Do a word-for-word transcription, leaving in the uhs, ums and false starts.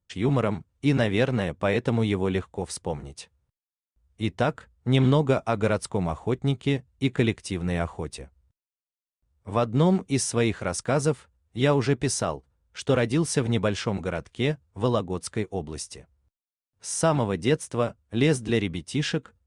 юмором, и, наверное, поэтому его легко вспомнить. Итак, немного о городском охотнике и коллективной охоте. В одном из своих рассказов я уже писал, что родился в небольшом городке Вологодской области. С самого детства лес для ребятишек